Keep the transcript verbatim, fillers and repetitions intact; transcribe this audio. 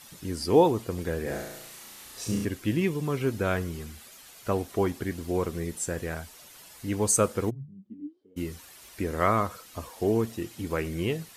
и золотом горя, с нетерпеливым ожиданием, толпой придворные царя, его сотрудники лихие, в пирах, охоте и войне